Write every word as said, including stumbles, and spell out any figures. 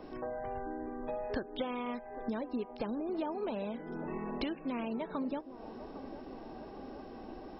Thực ra nhỏ Diệp chẳng muốn giấu mẹ. Trước nay nó không giấu